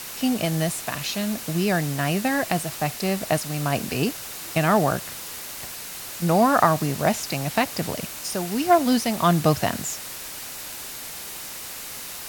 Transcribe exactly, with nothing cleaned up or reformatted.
Working in this fashion, we are neither as effective as we might be in our work, nor are we resting effectively. So we are losing on both ends.